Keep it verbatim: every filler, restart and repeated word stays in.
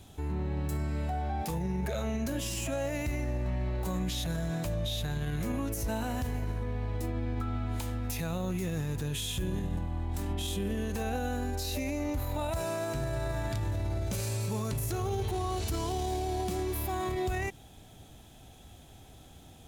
东港的水光闪闪如彩，跳跃的是诗的情怀。我走过东